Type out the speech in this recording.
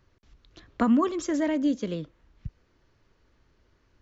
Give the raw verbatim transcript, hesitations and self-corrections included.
помолимся за родителей